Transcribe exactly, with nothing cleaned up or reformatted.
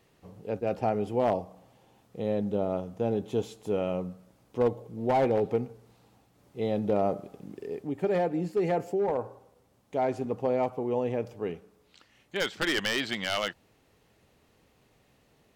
at that time as well. And uh, then it just uh, broke wide open. And uh, we could have had easily had four guys in the playoff, but we only had three. Yeah, it's pretty amazing, Alex.